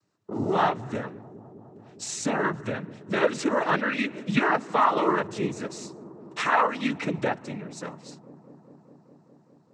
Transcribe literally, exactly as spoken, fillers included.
Love them. Serve them. Those who are under you. You're a follower of Jesus. How are you conducting yourselves?